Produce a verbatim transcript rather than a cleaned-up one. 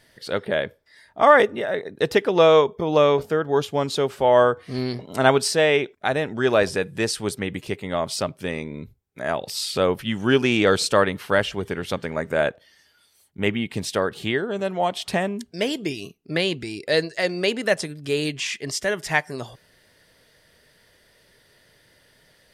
Okay. All right. Yeah, a tick below, below third worst one so far. Mm. And I would say I didn't realize that this was maybe kicking off something else. So if you really are starting fresh with it or something like that, maybe you can start here and then watch ten? Maybe. Maybe. And and maybe that's a gauge. Instead of tackling the whole